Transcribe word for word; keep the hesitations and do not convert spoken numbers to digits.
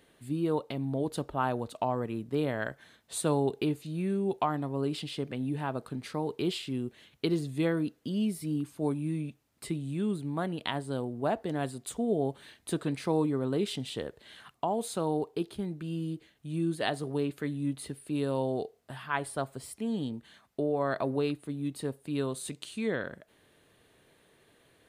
reveal and multiply what's already there. So if you are in a relationship and you have a control issue, it is very easy for you to use money as a weapon, as a tool to control your relationship. Also, it can be used as a way for you to feel high self-esteem or a way for you to feel secure.